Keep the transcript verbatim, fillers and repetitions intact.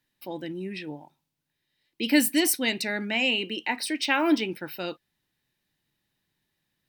than usual. Because this winter may be extra challenging for folks